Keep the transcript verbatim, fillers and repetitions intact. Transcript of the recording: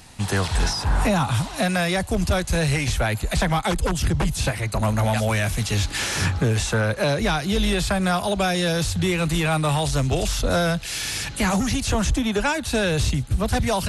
Deelt is. Ja, en uh, jij komt uit uh, Heeswijk. Zeg maar uit ons gebied, zeg ik dan ook nog maar ja. mooi eventjes. Dus uh, uh, ja, jullie zijn uh, allebei uh, studerend hier aan de Hals Den Bosch. Uh, ja, hoe ziet zo'n studie eruit, uh, Siep? Wat heb je al